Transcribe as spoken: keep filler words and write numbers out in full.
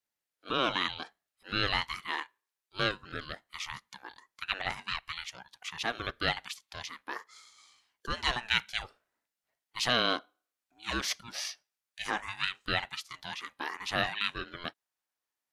viileillä, viileillä, levyillä ja soittamalla, tekemällä hyviä pelisuorituksia, saamalla pianopistet toiseenpäin. Tuntelun ketju, ne saa joskus ihan hyvin pianopisteen toiseenpäin, ne saa levyillä